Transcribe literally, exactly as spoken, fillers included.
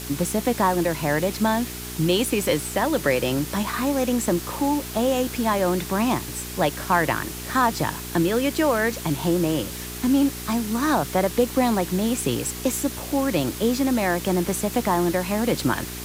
Pacific Islander Heritage Month, Macy's is celebrating by highlighting some cool A A P I-owned brands like Cardon, Kaja, Amelia George, and Hey Mave. I mean, I love that a big brand like Macy's is supporting Asian American and Pacific Islander Heritage Month.